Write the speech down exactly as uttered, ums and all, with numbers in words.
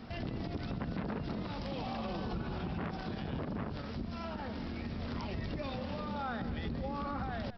Why? Why?